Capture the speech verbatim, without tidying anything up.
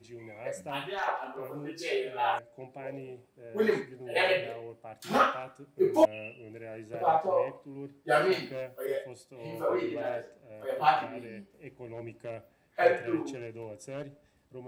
regiune asta, mulți companii din Ungaria au participat în, în realizarea proiectului, că a fost o colaborare economică între cele două țări.